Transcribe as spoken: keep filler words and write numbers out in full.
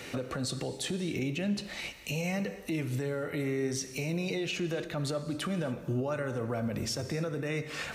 the principal to the agent, and if there is any issue that comes up between them, what are the remedies? At the end of the day,